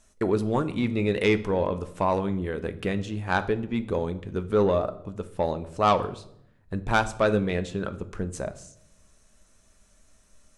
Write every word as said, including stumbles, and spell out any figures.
It was one evening in April of the following year that Genji happened to be going to the Villa of the Falling Flowers, and passed by the mansion of the princess.